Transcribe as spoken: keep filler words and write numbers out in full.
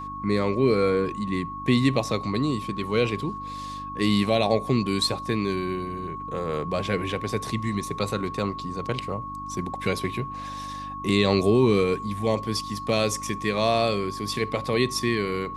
Mais en gros, euh, il est payé par sa compagnie, il fait des voyages et tout. Et il va à la rencontre de certaines... Euh, euh, bah, j'appelle ça tribu, mais c'est pas ça le terme qu'ils appellent, tu vois. C'est beaucoup plus respectueux. Et en gros, euh, il voit un peu ce qui se passe, et cetera. Euh, c'est aussi répertorié, tu sais... Euh,